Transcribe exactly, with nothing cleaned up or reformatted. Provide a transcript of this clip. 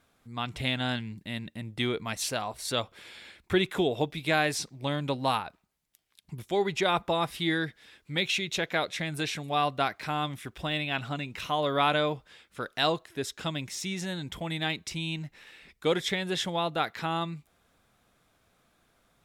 Montana and, and, and do it myself. So pretty cool. Hope you guys learned a lot. Before we drop off here, make sure you check out transition wild dot com if you're planning on hunting Colorado for elk this coming season in twenty nineteen. Go to transition wild dot com.